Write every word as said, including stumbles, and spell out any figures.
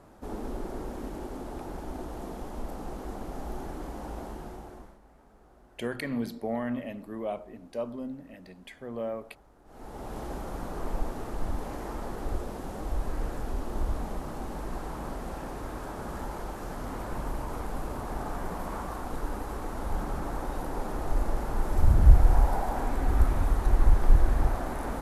Durkin was born and grew up in Dublin and in Turlough.